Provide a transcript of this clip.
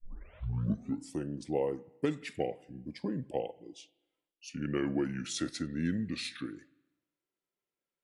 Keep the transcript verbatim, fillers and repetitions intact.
Look at things like benchmarking between partners, so you know where you sit in the industry.